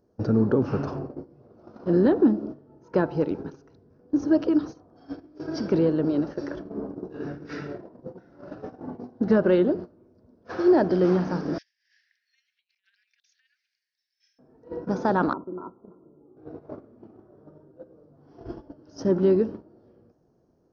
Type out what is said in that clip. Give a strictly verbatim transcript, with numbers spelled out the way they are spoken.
أنت نودو فتح لمن سكابير يمسك نسبكي نص شكري لم ينفكر جابريل أنا أدلني صاحبي بسلام عبد المعصر سبليغ